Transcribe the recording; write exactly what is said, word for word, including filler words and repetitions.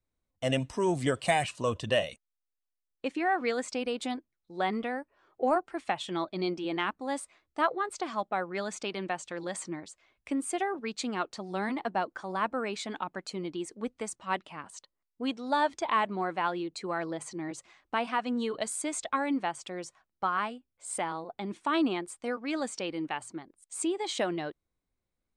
and improve your cash flow today. If you're a real estate agent, lender, or professional in Indianapolis that wants to help our real estate investor listeners, consider reaching out to learn about collaboration opportunities with this podcast. We'd love to add more value to our listeners by having you assist our investors buy, sell, and finance their real estate investments. See the show notes.